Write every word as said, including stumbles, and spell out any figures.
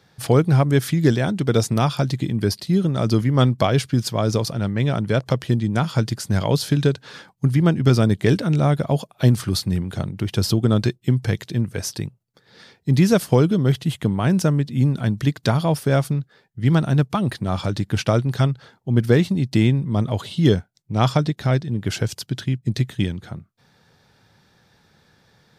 Folgen haben wir viel gelernt über das nachhaltige Investieren, also wie man beispielsweise aus einer Menge an Wertpapieren die nachhaltigsten herausfiltert und wie man über seine Geldanlage auch Einfluss nehmen kann durch das sogenannte Impact Investing. In dieser Folge möchte ich gemeinsam mit Ihnen einen Blick darauf werfen, wie man eine Bank nachhaltig gestalten kann und mit welchen Ideen man auch hier Nachhaltigkeit in den Geschäftsbetrieb integrieren kann.